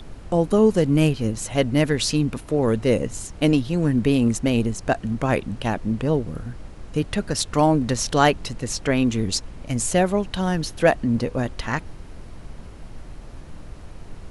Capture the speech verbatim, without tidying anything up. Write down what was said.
Although the natives had never seen before this any human beings made as Button-Bright and Captain Bill were, they took a strong dislike to the strangers and several times threatened to attack